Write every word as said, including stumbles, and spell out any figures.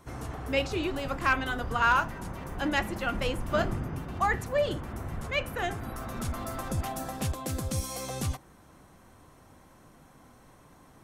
Make sure you leave a comment on the blog, a message on Facebook, or tweet. Makes sense.